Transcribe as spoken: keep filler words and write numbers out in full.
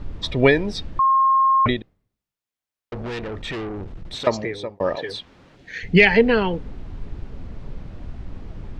wins. You need a win or two some, somewhere else. Too. Yeah, I know.